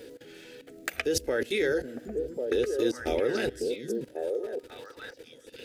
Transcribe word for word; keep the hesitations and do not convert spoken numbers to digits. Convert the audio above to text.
This part here, this is our lens.